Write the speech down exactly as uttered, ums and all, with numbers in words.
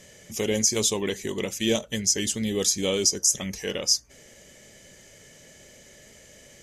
Conferencias sobre geografía en seis universidades extranjeras.